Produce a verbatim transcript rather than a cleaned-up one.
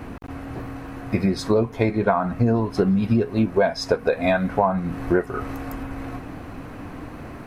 It is located on hills immediately west of the Antoine River.